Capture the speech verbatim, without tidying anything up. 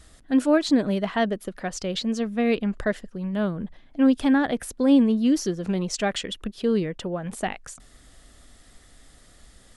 Unfortunately, the habits of crustaceans are very imperfectly known, and we cannot explain the uses of many structures peculiar to one sex.